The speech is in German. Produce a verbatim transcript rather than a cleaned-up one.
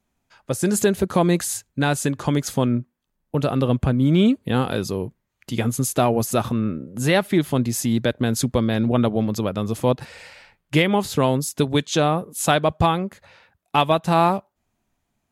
Was sind es denn für Comics? Na, es sind Comics von unter anderem Panini, ja, also die ganzen Star Wars Sachen, sehr viel von D C, Batman, Superman, Wonder Woman und so weiter und so fort. Game of Thrones, The Witcher, Cyberpunk, Avatar